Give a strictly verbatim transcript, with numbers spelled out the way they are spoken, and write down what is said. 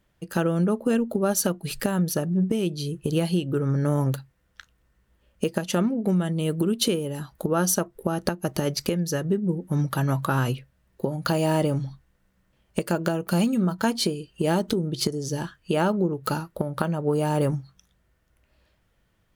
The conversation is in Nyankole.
ekaronda oku erikubaasa kuhika aha mizabibu egi eri ahaiguru munonga. Ekacwamu kuguma neegurukyera kubaasa kukwata akataagi k'emizabibu omu kanwa kaayo, kwonka yaremwa. Ekagarukaho enyuma kakye yatumbikiriza yaguruka kwonka nabwo yaremwa.